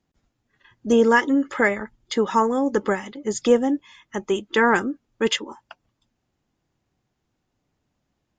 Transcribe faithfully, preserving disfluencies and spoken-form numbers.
The Latin prayer to hallow the bread is given at the Durum ritual.